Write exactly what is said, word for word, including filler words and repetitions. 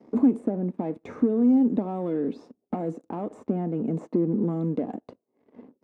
point seven five trillion dollars is outstanding in student loan debt.